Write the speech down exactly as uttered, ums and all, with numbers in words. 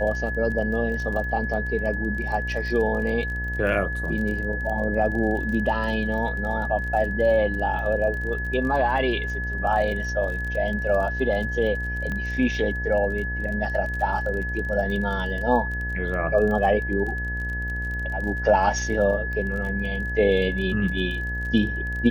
cosa, però da noi so, va tanto anche il ragù di cacciagione, certo. Quindi si può fare un ragù di daino, no? Una pappardella, un ragù che magari se tu vai, ne so, in centro a Firenze è difficile che trovi, ti venga trattato quel tipo d'animale, no? Esatto. Trovi magari più ragù classico che non ha niente di, mm. di, di, di